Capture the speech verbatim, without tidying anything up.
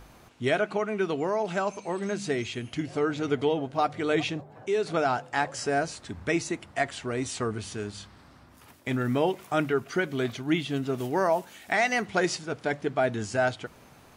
Yet, according to the World Health Organization, two-thirds of the global population is without access to basic X-ray services. In remote, underprivileged regions of the world and in places affected by disaster,